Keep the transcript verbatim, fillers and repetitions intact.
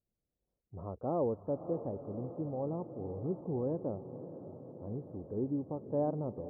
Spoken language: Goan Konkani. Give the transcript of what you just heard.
म्हाका आवडटात त्या सायकलींचीं मोलां पळोवनूच घुंवळ येता आनी सूटय दिवपाक तयार ना तो.